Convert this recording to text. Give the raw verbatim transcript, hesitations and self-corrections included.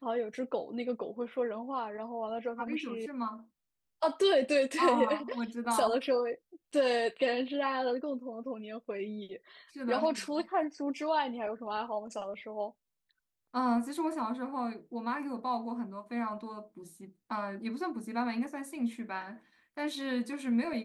好像有只狗，那个狗会说人话，然后完了之后他们是。是吗？啊，对对对，哦，我知道。小的时候，对，感觉是大家的共同的童年回忆。是的，然后是的。除了看书之外，你还有什么爱好吗？小的时候？嗯，其实我小的时候，我妈给我报过很多非常多的补习，呃，也不算补习班吧，应该算兴趣班，但是就是没有一